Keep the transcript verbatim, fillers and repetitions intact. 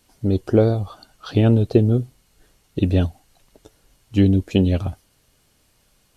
Mais pleure, rien ne t'émeut ? Eh bien, Dieu nous punira.